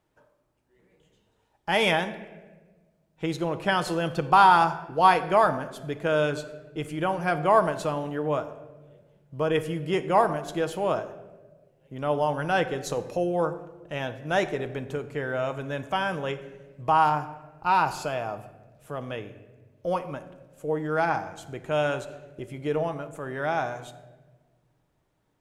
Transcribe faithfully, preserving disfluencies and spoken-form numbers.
And he's going to counsel them to buy white garments, because if you don't have garments on, you're what? But if you get garments, guess what? You're no longer naked. So poor and naked have been took care of. And then finally, buy eye salve from me, ointment for your eyes, because if you get ointment for your eyes,